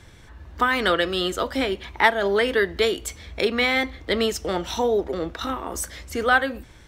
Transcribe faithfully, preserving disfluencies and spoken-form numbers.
Final, that means, okay, at a later date. Amen. That means on hold, on pause. See, a lot of